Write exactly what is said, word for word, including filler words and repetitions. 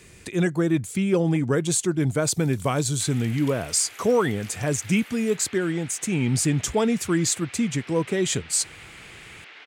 Integrated fee-only registered investment advisors in the U S, Corient has deeply experienced teams in twenty-three strategic locations.